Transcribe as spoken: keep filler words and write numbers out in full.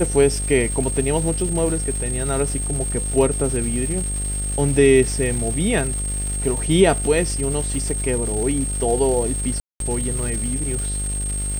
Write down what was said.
fue es que como teníamos muchos muebles que tenían ahora sí como que puertas de vidrio, donde se movían, crujía pues, y uno sí se quebró y todo el piso fue lleno de vidrios.